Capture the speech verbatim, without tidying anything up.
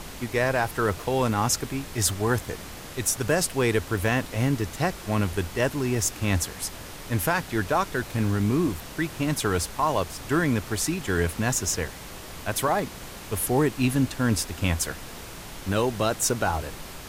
you get after a colonoscopy is worth it. It's the best way to prevent and detect one of the deadliest cancers. In fact, your doctor can remove precancerous polyps during the procedure if necessary. That's right, before it even turns to cancer. No buts about it.